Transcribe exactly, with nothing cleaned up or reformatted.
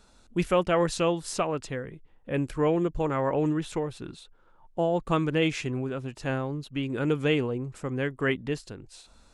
We felt ourselves solitary and thrown upon our own resources, all combination with other towns being unavailing from their great distance.